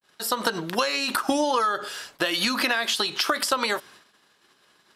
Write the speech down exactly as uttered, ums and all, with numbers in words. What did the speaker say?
Something way cooler that you can actually trick some of your